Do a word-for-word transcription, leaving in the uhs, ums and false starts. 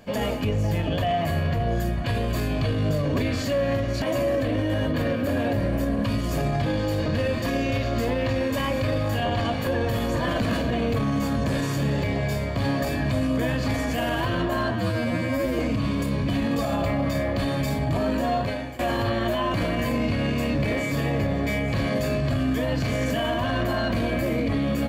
Like it's your last. We should change the birds. The beating like it's our first time I made the same. Precious time I believe you are. One of a kind I believe this is. Precious time I believe.